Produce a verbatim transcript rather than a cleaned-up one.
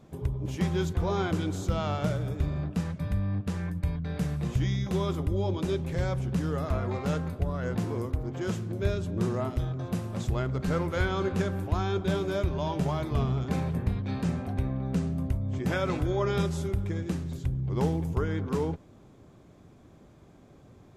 and she just climbed inside. She was a woman that captured your eye with that quiet look that just mesmerized. I slammed the pedal down and kept flying down that long white line. She had a worn out suitcase with old frayed rope